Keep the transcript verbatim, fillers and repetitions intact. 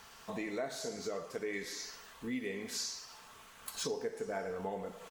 the lessons of today's readings, so we'll get to that in a moment.